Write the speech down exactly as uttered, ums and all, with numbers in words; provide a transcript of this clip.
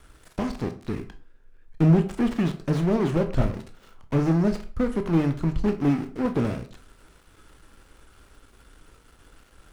prostate tape, in which fishes as well as reptiles are the less perfectly and completely organized.